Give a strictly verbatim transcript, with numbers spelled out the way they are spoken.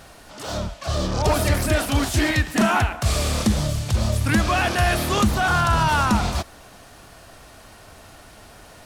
Ось як це звучить так! Стрибай на Ісуса!